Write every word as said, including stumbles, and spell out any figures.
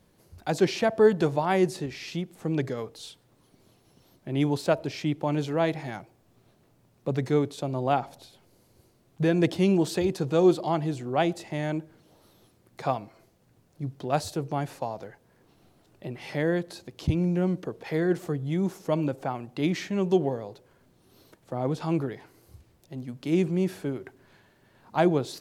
As a shepherd divides his sheep from the goats, and he will set the sheep on his right hand, but the goats on the left. Then the king will say to those on his right hand, Come, you blessed of my Father, inherit the kingdom prepared for you from the foundation of the world. For I was hungry, and you gave me food. I was